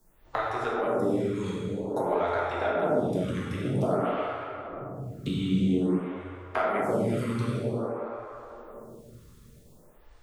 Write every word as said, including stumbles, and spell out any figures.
Antes del partido, como la cantidad de multas que tienen para. Y para mí fue muy fruto